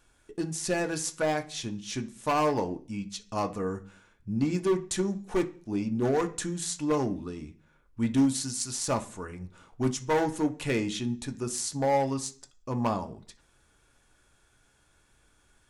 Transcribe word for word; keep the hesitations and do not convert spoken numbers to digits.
and satisfaction should follow each other, neither too quickly nor too slowly, reduces the suffering which both occasion to the smallest amount.